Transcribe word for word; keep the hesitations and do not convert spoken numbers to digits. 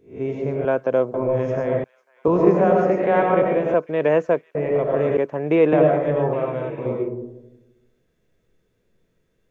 शिमला तरफ घूमने साइड, तो उस हिसाब से क्या प्रेफरेंस अपने रह सकते हैं कपड़े के? ठंडी इलाके में होगा अगर कोई